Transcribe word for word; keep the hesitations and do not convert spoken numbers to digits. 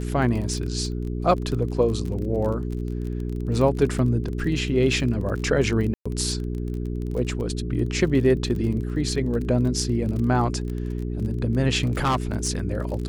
finances up to the close of the war resulted from the depreciation of our treasury notes, which was to be attributed to the increasing redundancy and amount and the diminishing confidence in their ultimate